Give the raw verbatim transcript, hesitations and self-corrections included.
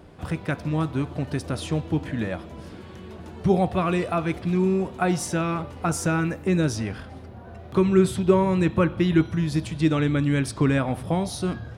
après quatre mois de contestation populaire. Pour en parler avec nous, Aïssa, Hassan et Nazir. Comme le Soudan n'est pas le pays le plus étudié dans les manuels scolaires en France,